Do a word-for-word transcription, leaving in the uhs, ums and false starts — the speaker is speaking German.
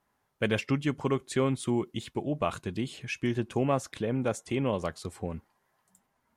Bei der Studioproduktion zu "Ich beobachte dich" spielte Thomas Klemm das Tenorsaxophon.